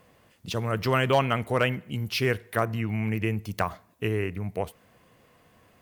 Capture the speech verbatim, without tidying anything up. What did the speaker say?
diciamo una giovane donna ancora in, in cerca di un'identità e di un posto.